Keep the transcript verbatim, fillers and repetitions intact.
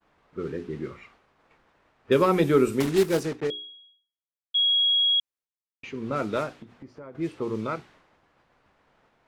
böyle geliyor. Devam ediyoruz. Milli Gazete şunlarla iktisadi sorunlar